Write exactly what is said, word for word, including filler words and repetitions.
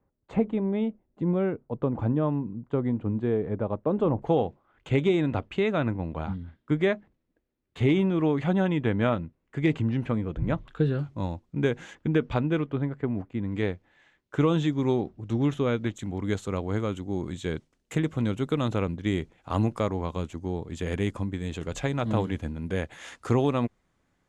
책임이 을 어떤 관념적인 존재에다가 던져놓고 개개인은 다 피해가는 건 거야. 음. 그게 개인으로 현현이 되면 그게 김준평이거든요. 그죠. 어, 근데 근데 반대로 또 생각해보면 웃기는 게 그런 식으로 누굴 쏘아야 될지 모르겠어라고 해가지고 이제 캘리포니아 쫓겨난 사람들이 암흑가로 가가지고 이제 엘에이 컨비네이션과 차이나타운이 됐는데 그러고 나면